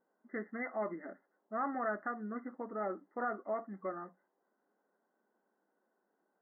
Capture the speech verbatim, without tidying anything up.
چشمه آبی هست و من مرتب نوک خود را پر از آب میکنم